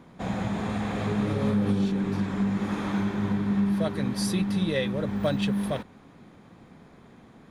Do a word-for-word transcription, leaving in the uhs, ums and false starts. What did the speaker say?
Shit. Fucking C T A, what a bunch of fucking